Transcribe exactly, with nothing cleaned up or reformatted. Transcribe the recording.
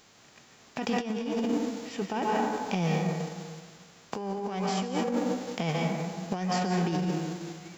Paridian, Subat, and Go Guanshu and Wansunbi.